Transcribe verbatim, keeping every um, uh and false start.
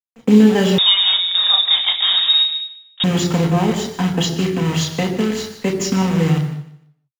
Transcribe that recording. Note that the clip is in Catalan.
Una de els cargols empastifen els pètals fets malbé.